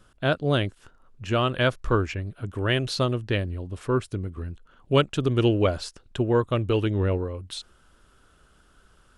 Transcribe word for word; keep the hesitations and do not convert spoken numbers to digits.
At length, John F. Pershing, a grandson of Daniel, the first immigrant, went to the Middle West to work on building railroads.